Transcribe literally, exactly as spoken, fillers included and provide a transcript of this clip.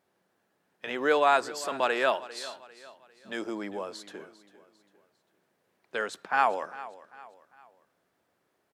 And he realized that somebody else knew who he was too. There is power